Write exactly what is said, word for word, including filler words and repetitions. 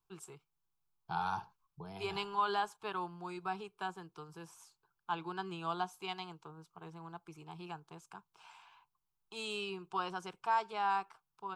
dulce. Ah, buena. Tienen olas, pero muy bajitas, entonces algunas ni olas tienen, entonces parecen una piscina gigantesca. Y puedes hacer kayak,